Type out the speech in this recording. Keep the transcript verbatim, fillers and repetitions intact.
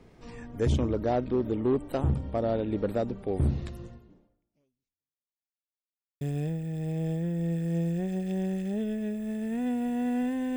Deixa um legado de luta para a liberdade do povo.